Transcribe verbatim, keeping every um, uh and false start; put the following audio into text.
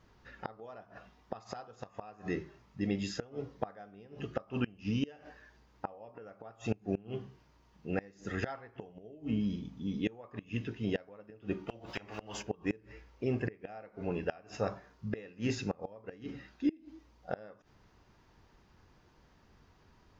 Agora, passado essa fase de, de medição, pagamento, está tudo em dia, a obra da quatrocentos e cinquenta e um, né, já retomou e, e eu acredito que agora, dentro de pouco tempo, vamos poder entregar à comunidade essa belíssima obra aí, que uh,